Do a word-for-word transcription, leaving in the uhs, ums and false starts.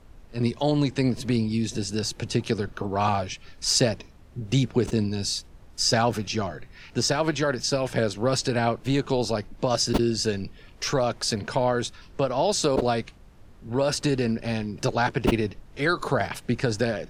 And the only thing that's being used is this particular garage set deep within this salvage yard. The salvage yard itself has rusted out vehicles like buses and trucks and cars, but also like rusted and, and dilapidated aircraft, because the